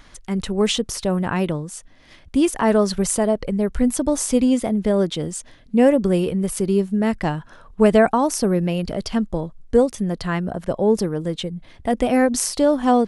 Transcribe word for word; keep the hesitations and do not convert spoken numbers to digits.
and to worship stone idols. These idols were set up in their principal cities and villages, notably in the city of Mecca, where there also remained a temple built in the time of the older religion that the Arabs still held